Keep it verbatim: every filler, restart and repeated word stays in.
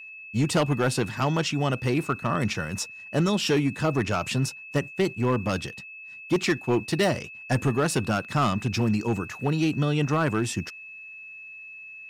You tell Progressive how much you want to pay for car insurance, and they'll show you coverage options that fit your budget. Get your quote today at Progressive dot com to join the over twenty-eight million drivers who